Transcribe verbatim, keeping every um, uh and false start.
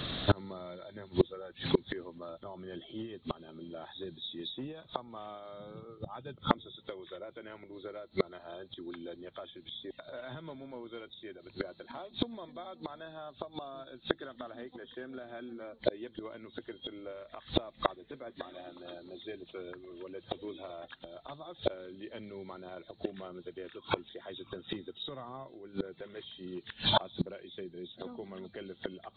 أما أنا وزراء يكون فيهم نوع من الحياد معناها من الأحزاب السياسية. أما عدد خمسة ستة وزارات أنا من الوزارات معناها أنت والنقاش بالسياسة أهم هما وزارة السيادة بطبيعة الحال. ثم من بعد معناها ثم الفكرة نتاع الهيكلة الشاملة، هل يبدو أنه فكرة الأقطاب قاعدة تبعد معناها ما زالت ولات حدودها أضعف، لأنه معناها الحكومة ماذا بها تدخل في حيز التنفيذ بسرعة والتمشي حسب رأي السيد رئيس الحكومة المكلف في الأقطاب